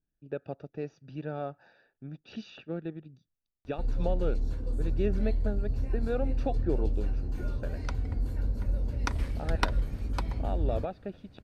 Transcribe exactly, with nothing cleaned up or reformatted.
de patates, bira, müthiş böyle bir yatmalı. Böyle gezmek mezmek istemiyorum. Çok yoruldum çünkü bu sene. Aynen. Vallahi başka hiç